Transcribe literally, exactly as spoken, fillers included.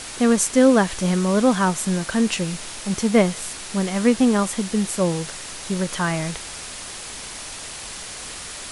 There was still left to him a little house in the country, and to this, when everything else had been sold, he retired.